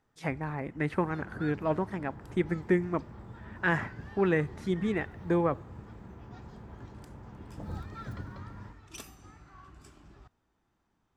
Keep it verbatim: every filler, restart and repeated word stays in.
แข่งได้ในช่วงนั้นอะคือเราต้องแข่งกับทีมตึงๆแบบอ่ะพูดเลยทีมพี่เนี่ยดูแบบ